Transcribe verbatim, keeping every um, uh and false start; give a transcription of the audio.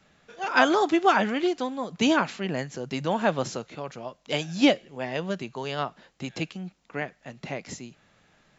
A lot of people I really don't know. They are freelancer. They don't have a secure job, and yet wherever they going out, they taking Grab and taxi.